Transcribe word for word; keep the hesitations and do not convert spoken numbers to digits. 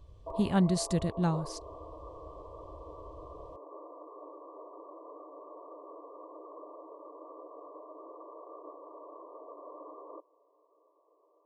He understood at last.